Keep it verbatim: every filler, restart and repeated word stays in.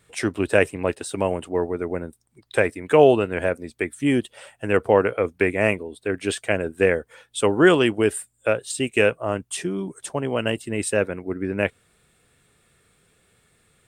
true blue tag team like the Samoans were, where they're winning tag team gold and they're having these big feuds and they're part of big angles. They're just kind of there. So really with uh, Sika on two twenty-one nineteen eighty-seven would be the next